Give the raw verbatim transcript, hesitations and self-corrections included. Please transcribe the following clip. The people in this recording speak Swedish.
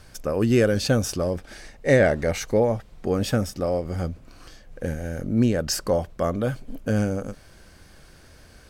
och ger en känsla av ägarskap och en känsla av eh, medskapande. Eh,